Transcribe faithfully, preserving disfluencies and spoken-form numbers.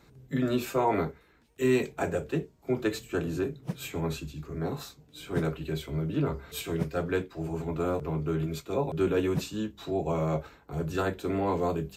uniforme et adapté, contextualisé sur un site e-commerce, sur une application mobile, sur une tablette pour vos vendeurs dans de l'in-store, de l'IoT pour euh, euh, directement avoir des petits